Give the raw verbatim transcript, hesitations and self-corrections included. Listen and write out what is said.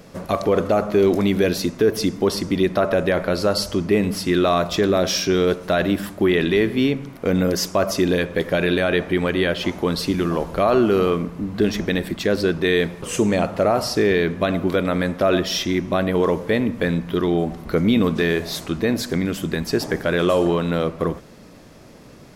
acordat universității posibilitatea de a caza studenții la același tarif cu elevii în spațiile pe care le are primăria și Consiliul Local. Dânsii beneficiază de sume atrase, bani guvernamentali și bani europeni pentru căminul de studenți, căminul studențesc pe care l-au în propriu.